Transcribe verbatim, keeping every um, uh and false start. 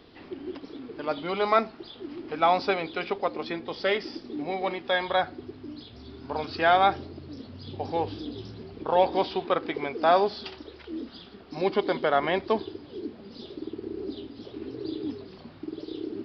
de las Muleman, es la once veintiocho cuatrocientos seis, muy bonita hembra, bronceada, ojos rojos super pigmentados, mucho temperamento.